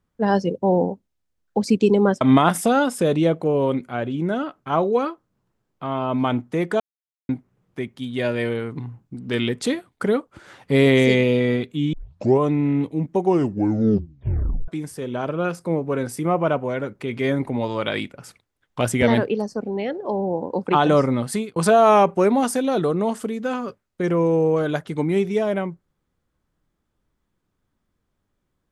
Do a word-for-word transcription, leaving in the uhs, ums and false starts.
las hacen, o, o si tiene La masa. masa se haría con harina, agua, ah, manteca, mantequilla de, de leche, creo, Sí. eh, y con un poco de huevo. Pincelarlas como por encima para poder que queden como doraditas, Claro, básicamente. ¿y las hornean o, o Al fritas? horno, sí. O sea, podemos hacerlas al horno fritas, pero las que comí hoy día eran